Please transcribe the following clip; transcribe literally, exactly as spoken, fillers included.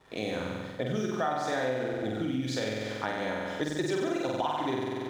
am. And who the crowd say I am, and who do you say I am? It's, it's a really evocative